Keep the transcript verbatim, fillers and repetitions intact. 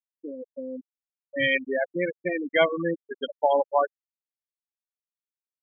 And the Afghanistan government is going to fall apart.